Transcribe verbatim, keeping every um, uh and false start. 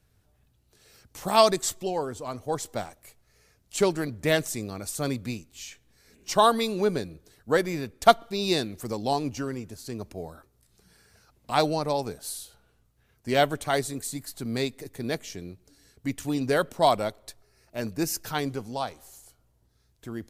Proud explorers on horseback, children dancing on a sunny beach, charming women ready to tuck me in for the long journey to Singapore. I want all this. The advertising seeks to make a connection between their product and this kind of life, to replace